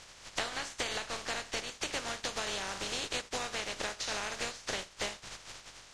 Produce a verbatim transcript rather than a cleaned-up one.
È una stella con caratteristiche molto variabili e può avere braccia larghe o strette.